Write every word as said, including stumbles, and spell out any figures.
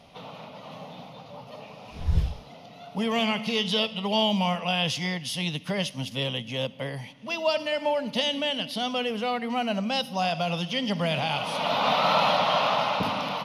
We run our kids up to the Walmart last year to see the Christmas village up there. We wasn't there more than ten minutes. Somebody was already running a meth lab out of the gingerbread house.